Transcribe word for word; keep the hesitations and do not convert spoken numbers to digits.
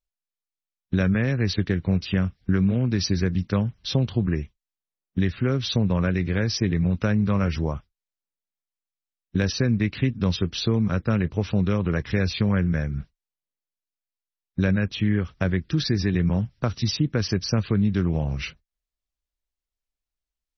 La mer et ce qu'elle contient, le monde et ses habitants, sont troublés. Les fleuves sont dans l'allégresse et les montagnes dans la joie. La scène décrite dans ce psaume atteint les profondeurs de la création elle-même. La nature, avec tous ses éléments, participe à cette symphonie de louanges.